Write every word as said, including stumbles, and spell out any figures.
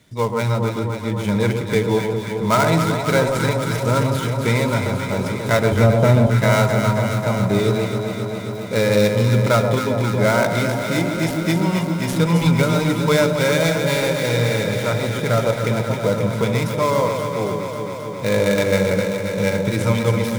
governador do Rio de Janeiro, que pegou mais de trezentos anos de pena, rapaz. O cara já está em casa, na mansão dele, é, indo para todo lugar. E, e, e, e se eu não me engano, ele foi até é, é, já retirado a pena completa. Não foi nem só tipo, é, é, prisão em domicílio,